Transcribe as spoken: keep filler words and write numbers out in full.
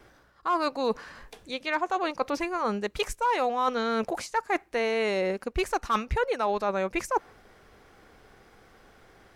아, 그리고 얘기를 하다 보니까 또 생각나는데 픽사 영화는 꼭 시작할 때 그 픽사 단편이 나오잖아요. 픽사